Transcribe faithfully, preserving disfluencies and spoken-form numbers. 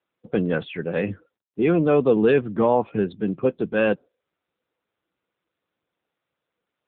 yesterday, even though the Live Golf has been put to bed.